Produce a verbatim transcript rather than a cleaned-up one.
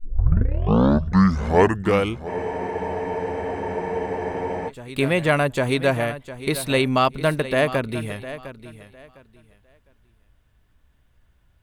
ਹਰ ਗੱਲ ਕਿਵੇਂ ਜਾਣਾ ਚਾਹੀਦਾ ਹੈ, ਇਸ ਲਈ ਮਾਪਦੰਡ ਤੈਅ ਕਰਦੀ ਹੈ।